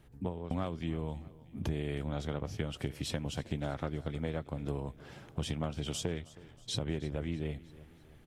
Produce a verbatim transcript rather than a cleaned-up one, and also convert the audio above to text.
Bo, un audio de unhas grabacións que fixemos aquí na Radio Calimera cando os irmáns de Xosé, Xavier e Davide